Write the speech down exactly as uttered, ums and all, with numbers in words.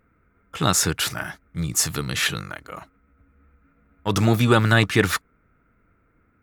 Klasyczne, nic wymyślnego. Odmówiłem najpierw